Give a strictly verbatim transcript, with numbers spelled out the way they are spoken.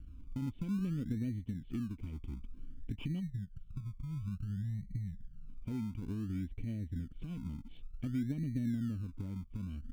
On assembling at the residence indicated, the Chinooks have a pleasant amount yet. Owing to all these cares and excitements, every one of their number had grown thinner.